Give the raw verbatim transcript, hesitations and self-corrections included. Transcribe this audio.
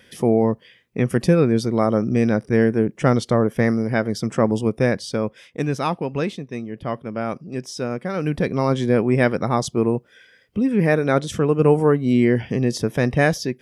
for infertility. There's a lot of men out there, they're trying to start a family, they're having some troubles with that. So in this aquablation thing you're talking about, it's uh, kind of new technology that we have at the hospital. I believe we had it now just for a little bit over a year, and it's a fantastic